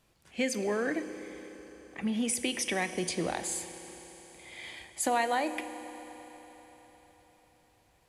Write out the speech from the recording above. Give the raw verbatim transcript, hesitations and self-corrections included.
His word, I mean, he speaks directly to us. So I like